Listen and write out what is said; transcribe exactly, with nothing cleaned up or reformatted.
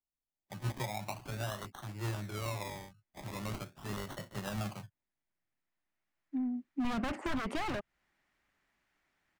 En plus, pour un partenaire avec qui vivait en dehors, euh, dans l'autre, ça te fait la main, quoi. Mmh. Mais il n'y a pas de cours d'été, alors?